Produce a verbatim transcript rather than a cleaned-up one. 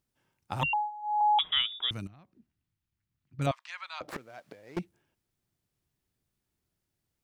I've given up, but I've given up for that day.